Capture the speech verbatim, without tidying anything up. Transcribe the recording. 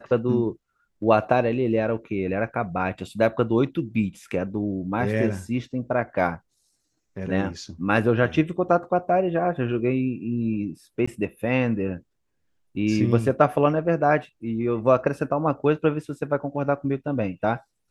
época do o Atari ali, ele era o quê? Ele era cabate. Eu sou da época do oito bits, que é do Master Era, System pra cá, era né? isso. Mas eu já É. tive contato com o Atari já, já joguei em Space Defender. E você Sim. tá falando é verdade. E eu vou acrescentar uma coisa para ver se você vai concordar comigo também, tá?